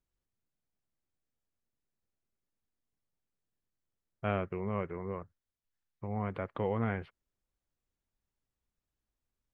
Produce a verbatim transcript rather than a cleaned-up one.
Ờ, đúng rồi, đúng rồi, đúng rồi, đặt cỗ này.